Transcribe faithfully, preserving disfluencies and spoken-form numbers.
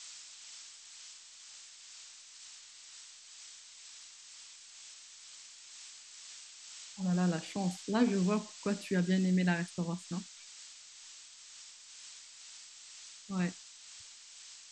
Oh là là, la chance. Là, je vois pourquoi tu as bien aimé la restauration. Ouais.